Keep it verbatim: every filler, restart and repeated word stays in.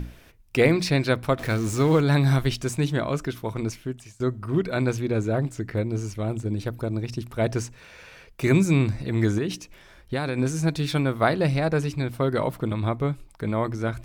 Game Changer Podcast, so lange habe ich das nicht mehr ausgesprochen. Das fühlt sich so gut an, das wieder sagen zu können. Das ist Wahnsinn. Ich habe gerade ein richtig breites Grinsen im Gesicht. Ja, denn es ist natürlich schon eine Weile her, dass ich eine Folge aufgenommen habe. Genauer gesagt